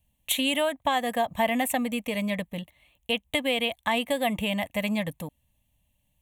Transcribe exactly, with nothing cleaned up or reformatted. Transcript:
ക്ഷീരോത്പാദക ഭരണസമിതി തിരഞ്ഞെടുപ്പിൽ എട്ട് പേരെ ഐകകണ്ഠ്യേന തിരഞ്ഞെടുത്തു